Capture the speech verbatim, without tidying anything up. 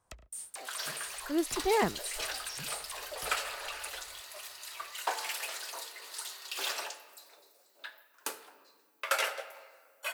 Who's to dance?